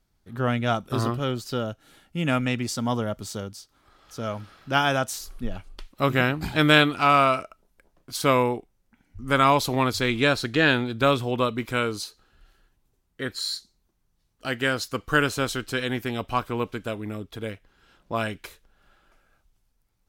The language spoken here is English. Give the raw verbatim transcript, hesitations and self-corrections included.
growing up, uh-huh. as opposed to, you know, maybe some other episodes. So that that's yeah. Okay, and then uh, so then I also want to say yes again, it does hold up because it's, I guess, the predecessor to anything apocalyptic that we know today. Like,